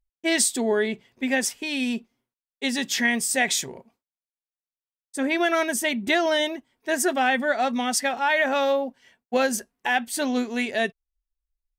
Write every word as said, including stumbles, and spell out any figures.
his story because he is a transsexual. So he went on to say Dylan, the survivor of Moscow, Idaho, was absolutely a